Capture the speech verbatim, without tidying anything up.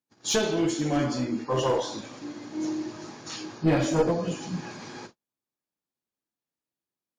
Сейчас будем снимать деньги, пожалуйста. Нет, что это будешь?